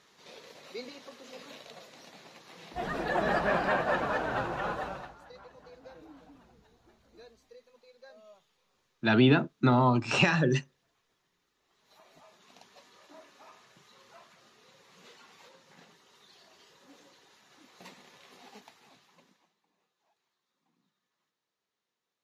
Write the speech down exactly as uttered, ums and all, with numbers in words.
Hindi ipagtusukan. ¿La vida? No, ¿qué habla?